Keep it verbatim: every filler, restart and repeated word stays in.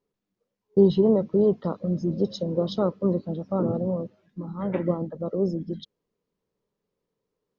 Iyi filime kuyita ‘Unzi igice’ ngo yashakaga kumvikanisha ko abantu bari mu mahanga u Rwanda baruzi igice